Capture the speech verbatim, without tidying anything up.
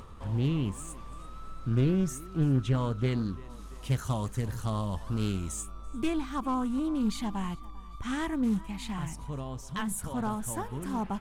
نیست نیست اینجا دل که خاطر خواه نیست. دل هوایی می شود پر می کشد از خراسان, از خراسان تا